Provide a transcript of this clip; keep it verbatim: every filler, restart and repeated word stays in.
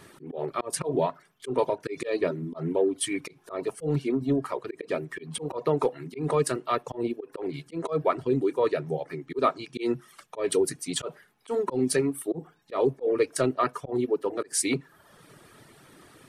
黃亞秋話：中國各地嘅人民冒住極大嘅風險要求佢哋嘅人權，中國當局唔應該鎮壓抗議活動，而應該允許每個人和平表達意見。該組織指出，中共政府有暴力鎮壓抗議活動嘅歷史。